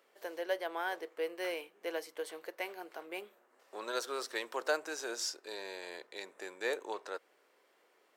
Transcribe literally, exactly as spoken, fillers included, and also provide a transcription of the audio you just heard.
Atender las llamadas depende de, de la situación que tengan también. Una de las cosas que es importante es eh, entender o tratar